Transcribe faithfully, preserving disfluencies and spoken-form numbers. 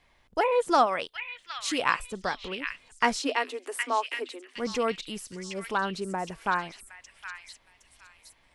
"Where is Laurie?" she asked abruptly, as she entered the small kitchen where George Eastman was lounging by the fire.